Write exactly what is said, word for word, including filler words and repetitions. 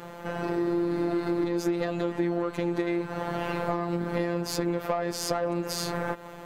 is the end of the working day, um, and signifies silence.